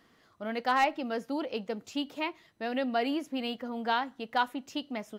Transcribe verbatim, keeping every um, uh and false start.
उन्होंने कहा है कि मजदूर एकदम ठीक हैं, मैं उन्हें मरीज भी नहीं कहूंगा, ये काफी ठीक महसूस